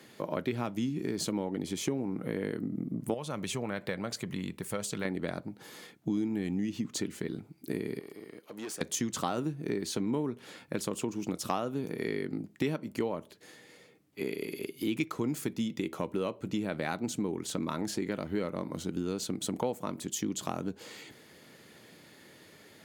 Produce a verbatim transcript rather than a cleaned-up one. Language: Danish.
Og det har vi som organisation. Vores ambition er, at Danmark skal blive det første land i verden uden nye H I V-tilfælde. Og vi har sat tyve tredive som mål, altså to tusind og tredive. Det har vi gjort ikke kun fordi det er koblet op på de her verdensmål, som mange sikkert har hørt om osv., som, som går frem til tyve tredive.